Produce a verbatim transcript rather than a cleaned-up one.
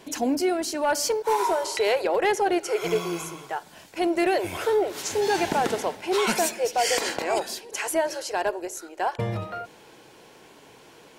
정지훈 씨와 신봉선 씨의 열애설이 제기되고 있습니다. 팬들은 큰 충격에 빠져서 패닉 상태에 빠졌는데요. 자세한 소식 알아보겠습니다.